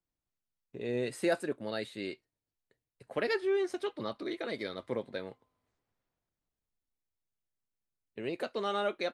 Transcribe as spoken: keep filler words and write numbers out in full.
えー、制圧力もないし、これがじゅうえん差ちょっと納得いかないけどな、プロとでも。ルニカットななじゅうろくやっ